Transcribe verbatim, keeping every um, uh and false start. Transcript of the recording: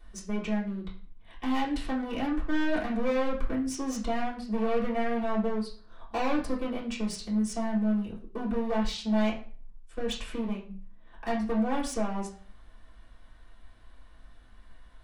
as they journeyed, and from the emperor and royal princes down to the ordinary nobles, all took an interest in the ceremony of Ubyashne, first feeding, and the more so as